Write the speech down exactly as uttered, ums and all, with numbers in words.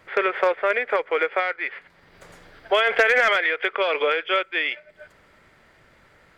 سل ساسانی تا پل فردیس. مهمترین عملیات کارگاه جاده‌ای